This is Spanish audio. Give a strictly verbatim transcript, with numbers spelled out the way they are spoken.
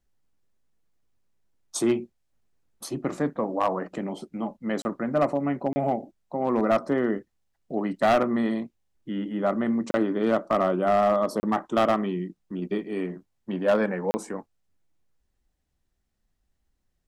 Sí, sí, perfecto. Wow, es que no, no, me sorprende la forma en cómo, cómo lograste ubicarme y, y darme muchas ideas para ya hacer más clara mi, mi, ide- eh, mi idea de negocio.